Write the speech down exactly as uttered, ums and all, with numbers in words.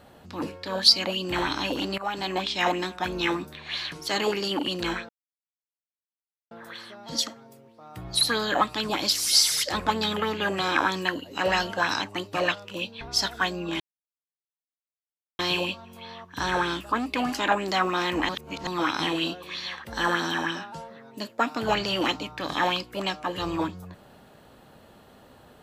po ito, si Reyna, ay iniwanan na siya ng kanyang sariling ina. So, ang kanya is, ang kanyang lolo na ang nag-alaga at nagpalaki sa kanya ay uh, konting karamdaman at ito nga ay uh, nagpapagaling at ito ay pinapagamot.